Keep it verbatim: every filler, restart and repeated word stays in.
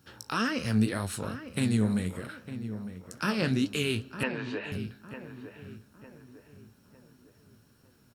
I am the Alpha and the Omega. I am the A and the Z.